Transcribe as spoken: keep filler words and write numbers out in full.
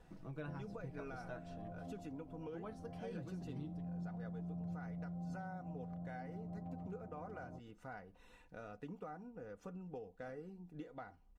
I'm gonna have to pick up the statue. Chương trình nông thôn mới hay là chương trình giảm nghèo bền vững phải đặt ra một cái thách thức nữa, đó là gì? Phải uh, tính toán về phân bổ cái địa bàn